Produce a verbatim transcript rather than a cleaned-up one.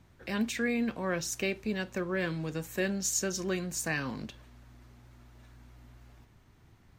entering or escaping at the rim with a thin sizzling sound.